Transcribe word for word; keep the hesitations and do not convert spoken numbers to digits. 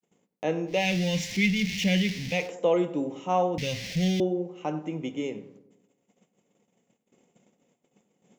And there was pretty tragic backstory to how the whole hunting began.